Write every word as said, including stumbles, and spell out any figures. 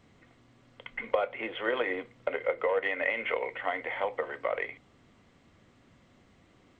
but he's really a, a guardian angel trying to help everybody.